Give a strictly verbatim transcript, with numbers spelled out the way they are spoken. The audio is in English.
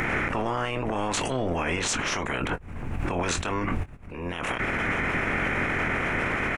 The wine was always sugared, the wisdom never.